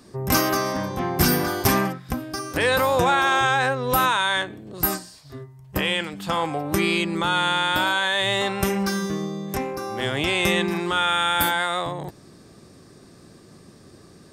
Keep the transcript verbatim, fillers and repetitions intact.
Little white lines in a tumbleweed mine, million miles.